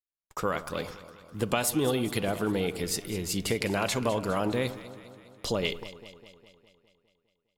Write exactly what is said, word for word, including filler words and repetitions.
correctly. The best meal you could ever make is, is you take a Nacho Bel Grande plate,